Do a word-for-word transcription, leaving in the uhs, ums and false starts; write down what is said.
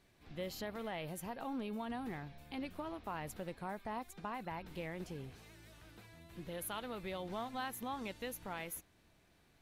This Chevrolet has had only one owner, and it qualifies for the Carfax buyback guarantee. This automobile won't last long at this price.